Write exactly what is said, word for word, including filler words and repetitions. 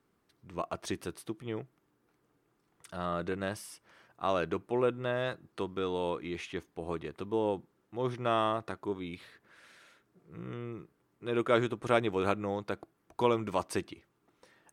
třicet dva stupňů. Dnes, ale dopoledne to bylo ještě v pohodě. To bylo možná takových, mm, nedokážu to pořádně odhadnout, tak kolem dvacet.